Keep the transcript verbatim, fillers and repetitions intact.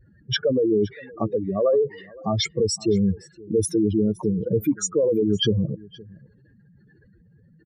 kameňov a tak ďalej, až proste dostaneš nejakú ef iks-ku alebo niečoho.